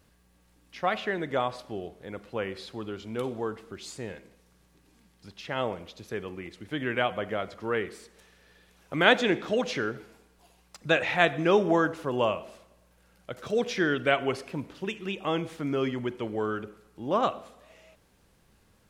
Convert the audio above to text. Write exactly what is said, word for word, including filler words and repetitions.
Try sharing the gospel in a place where there's no word for sin. It's a challenge, to say the least. We figured it out by God's grace. Imagine a culture that had no word for love. A culture that was completely unfamiliar with the word love.